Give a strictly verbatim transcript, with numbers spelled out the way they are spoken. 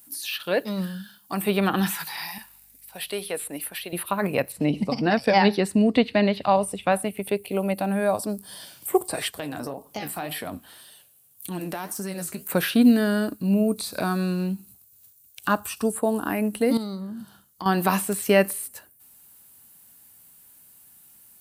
Schritt. Mhm. Und für jemand anderes so, hä? Verstehe ich jetzt nicht, verstehe die Frage jetzt nicht. So, ne? Für ja. mich ist mutig, wenn ich aus, ich weiß nicht, wie viel Kilometern Höhe aus dem Flugzeug springe, so ja. im Fallschirm. Und da zu sehen, es gibt verschiedene Mutabstufungen ähm, eigentlich. Mhm. Und was ist jetzt